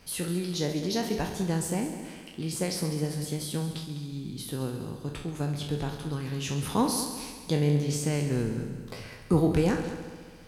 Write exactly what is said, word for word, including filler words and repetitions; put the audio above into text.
Sur l'île, j'avais déjà fait partie d'Incel. Les C E L sont des associations qui se retrouvent un petit peu partout dans les régions de France. Il y a même des C E L européens.